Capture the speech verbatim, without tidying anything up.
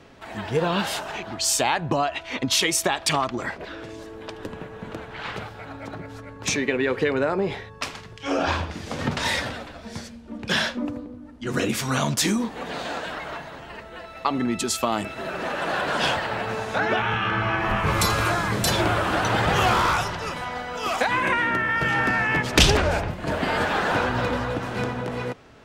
Get off your sad butt and chase that toddler. Sure you're gonna be okay without me? You ready for round two? I'm gonna be just fine.